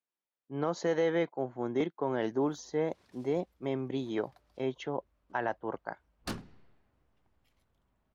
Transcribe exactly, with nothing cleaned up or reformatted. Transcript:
No se debe confundir con el dulce de membrillo hecho a la turca.